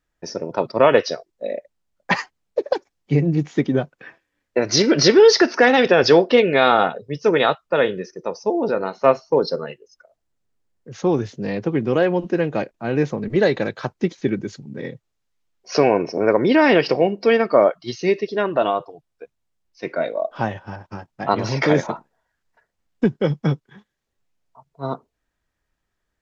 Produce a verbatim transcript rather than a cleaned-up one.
で、それも多分取られちゃうんで、現実的だ。いや自分、自分しか使えないみたいな条件が秘密道具にあったらいいんですけど、多分そうじゃなさそうじゃないですか。そうですね。特にドラえもんってなんか、あれですもんね。未来から買ってきてるんですもんね。そうなんですよね。だから未来の人本当になんか理性的なんだなと思って、世界は。はいはいはいはい。いや、あの世本当ですよ。界は。あ